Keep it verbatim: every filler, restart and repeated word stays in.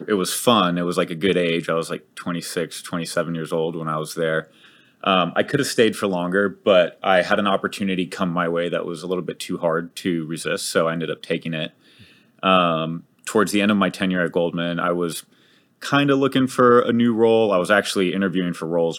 it was fun. It was like a good age. I was like twenty-six, twenty-seven years old when I was there. Um, I could have stayed for longer, but I had an opportunity come my way that was a little bit too hard to resist. So I ended up taking it. Um, towards the end of my tenure at Goldman, I was kind of looking for a new role. I was actually interviewing for roles